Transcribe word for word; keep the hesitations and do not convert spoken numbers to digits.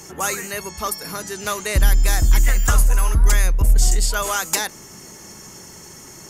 Why you never posted? Hun, just know that I got it. I can't post it on the gram, but for shit show I got it.